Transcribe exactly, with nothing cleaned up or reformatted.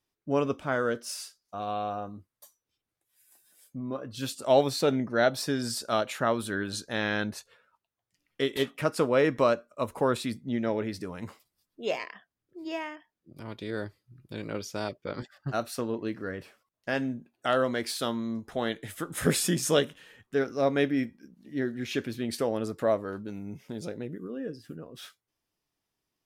one of the pirates um, just all of a sudden grabs his uh, trousers and it, it cuts away. But of course, he's, you know what he's doing. Yeah. Yeah. Oh dear. I didn't notice that, but absolutely great. And Iroh makes some point. First, he's like, "There, uh, maybe your your ship is being stolen" as a proverb, and he's like, "Maybe it really is. Who knows?"